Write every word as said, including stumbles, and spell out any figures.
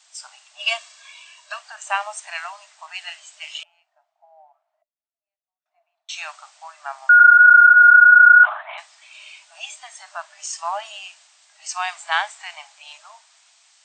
svoje knjige. Doktor Savo Skrelovniku, videli ste že kako učijo, kako imamo ne. Vi ste se pa pri, svoji, pri svojem znanstvenem delu